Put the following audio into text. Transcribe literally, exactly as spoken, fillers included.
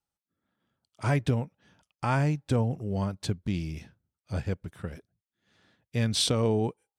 I don't, I don't want to be a hypocrite. And so